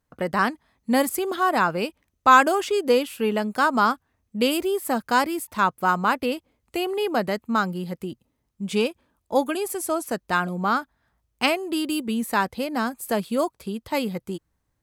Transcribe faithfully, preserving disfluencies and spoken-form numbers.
પ્રધાન નરસિમ્હા રાવે પાડોશી દેશ શ્રીલંકામાં ડેરી સહકારી સ્થાપવા માટે તેમની મદદ માંગી હતી, જે ઓગણીસસો સત્તાણુંમાં એન.ડી.ડી.બી. સાથેના સહયોગથી થઈ હતી.